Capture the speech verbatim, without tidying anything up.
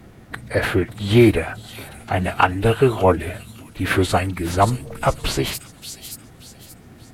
erfüllt jeder eine andere Rolle, die für sein Gesamtabsicht